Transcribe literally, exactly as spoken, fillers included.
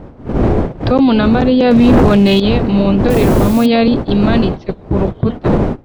Tom na Mariya biboneye mu ndorerwamo yari imanitse ku rukuta